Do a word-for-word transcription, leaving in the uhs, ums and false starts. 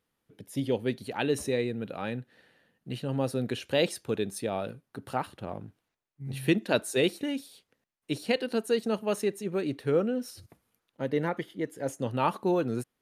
beziehe ich auch wirklich alle Serien mit ein, nicht noch mal so 'n Gesprächspotenzial gebracht haben. Ich Mhm. finde tatsächlich ich hätte tatsächlich noch was jetzt über Eternals, weil den habe ich jetzt erst noch nachgeholt und das